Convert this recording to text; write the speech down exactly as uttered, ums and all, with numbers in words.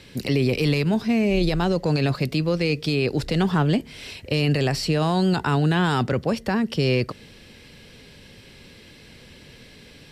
Le, le hemos eh, llamado con el objetivo de que usted nos hable en relación a una propuesta que